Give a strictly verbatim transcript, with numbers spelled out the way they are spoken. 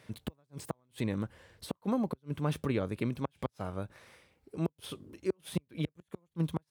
toda a gente está lá no cinema, só que como é uma coisa muito mais periódica e muito mais passada, uma pessoa, eu sinto, e é por isso que eu gosto muito mais